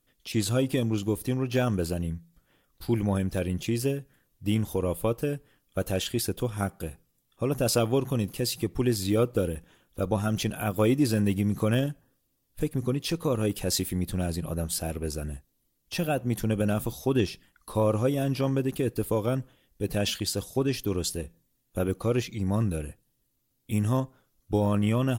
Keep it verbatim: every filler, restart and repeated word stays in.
چیزهایی که امروز گفتیم رو جمع بزنیم. پول مهمترین چیزه، دین خرافاته و تشخیص تو حقه. حالا تصور کنید کسی که پول زیاد داره و با همچین عقایدی زندگی میکنه، فکر میکنید چه کارهای کثیفی میتونه از این آدم سر بزنه؟ چقدر میتونه به نفع خودش کارهایی انجام بده که اتفاقاً به تشخیص خودش درسته و به کارش ایمان داره؟ اینها بانیان